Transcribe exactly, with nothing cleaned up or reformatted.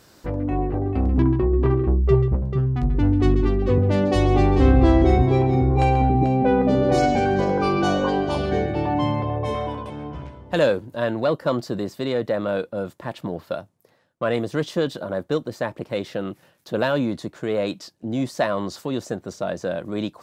Hello, and welcome to this video demo of Patchmorpher. My name is Richard, and I've built this application to allow you to create new sounds for your synthesizer really